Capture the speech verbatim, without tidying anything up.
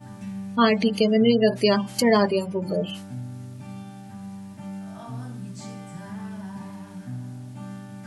हाँ ठीक है, मैंने रख दिया, चढ़ा दिया कुकर।